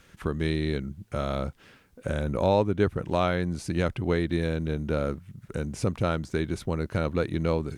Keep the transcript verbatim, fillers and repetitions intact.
for me, and uh, and all the different lines that you have to wade in, and uh, and sometimes they just want to kind of let you know that